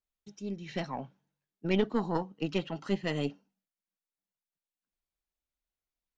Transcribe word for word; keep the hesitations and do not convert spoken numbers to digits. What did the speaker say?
styles différents, mais le Coro était son préféré.